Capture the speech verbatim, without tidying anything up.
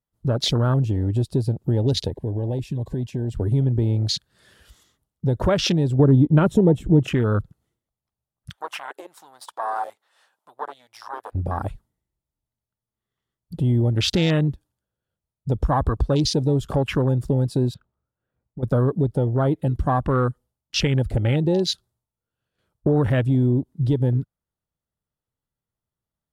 that surrounds you just isn't realistic. We're relational creatures. We're human beings. The question is, what are you, not so much what you're, what you're influenced by, but what are you driven by? Do you understand the proper place of those cultural influences, what the, what the right and proper chain of command is? Or have you given